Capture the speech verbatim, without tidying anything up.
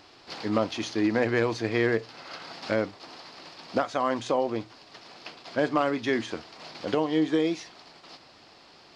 in Manchester. You may be able to hear it. Um, that's how I'm solving. There's my reducer. I don't use these.